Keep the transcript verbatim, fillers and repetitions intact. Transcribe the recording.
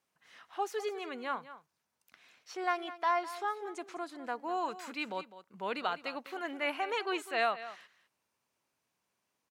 허수진님은요, 신랑이 딸 수학 문제 풀어준다고 둘이 머, 머리 맞대고 푸는데 헤매고 있어요.